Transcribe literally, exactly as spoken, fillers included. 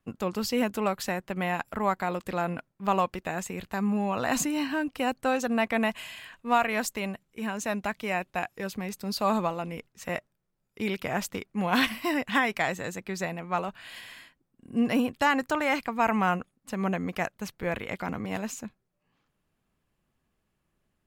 tultu siihen tulokseen, että meidän ruokailutilan valo pitää siirtää muualle ja siihen hankkia toisen näköinen varjostin ihan sen takia, että jos mä istun sohvalla, niin se ilkeästi mua häikäisee se kyseinen valo. Tämä nyt oli ehkä varmaan semmoinen, mikä tässä pyörii ekana mielessä.